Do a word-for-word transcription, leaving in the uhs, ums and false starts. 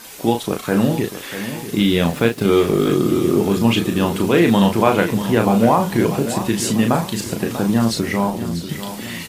courte, soit très longue. Et en fait, euh, heureusement, j'étais bien entouré. Et mon entourage a compris avant moi que en fait, c'était le cinéma qui se prêtait très bien à ce genre de musique.